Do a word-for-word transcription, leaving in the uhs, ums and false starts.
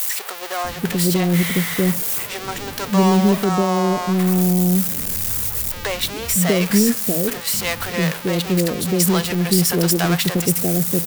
vždycky povídala, že prostě, že, prostě, že možno to bol, to bol uh, bežný sex, bežný sex, prostě akože bežný v tom zmysle, že prostě sa to stáva štatistikou.